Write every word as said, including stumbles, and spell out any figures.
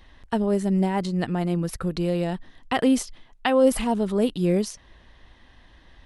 I've always imagined that my name was Cordelia. At least, I always have of late years.